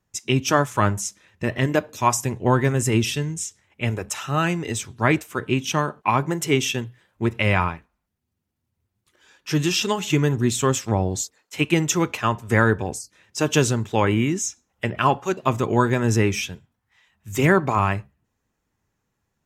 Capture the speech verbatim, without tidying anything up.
H R fronts that end up costing organizations, and the time is right for H R augmentation with A I. Traditional human resource roles take into account variables such as employees and output of the organization, thereby